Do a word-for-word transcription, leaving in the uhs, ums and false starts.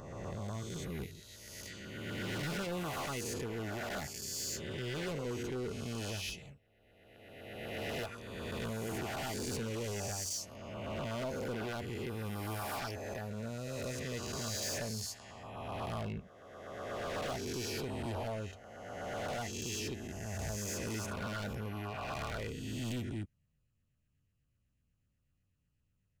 sense. Um, practice should be hard. Practice should be, and at least I'm not going to be